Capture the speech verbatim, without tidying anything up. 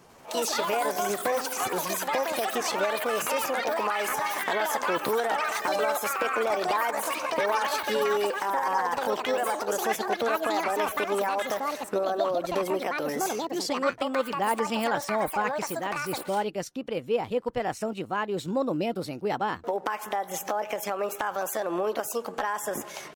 Aqui estiveram os visitantes, os visitantes que aqui estiveram conhecessem um pouco mais a nossa cultura, as nossas peculiaridades. Eu acho que a, a cultura mato-grossense, a cultura cuiabana esteve em alta no ano de dois mil e catorze. O senhor tem novidades em relação ao Parque Cidades Históricas, que prevê a recuperação de vários monumentos em Cuiabá? O Parque Cidades Históricas realmente está avançando muito, as cinco praças